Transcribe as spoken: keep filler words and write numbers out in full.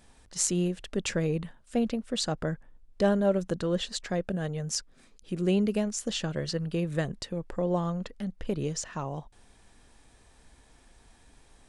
Deceived, betrayed, fainting for supper, done out of the delicious tripe and onions, he leaned against the shutters and gave vent to a prolonged and piteous howl.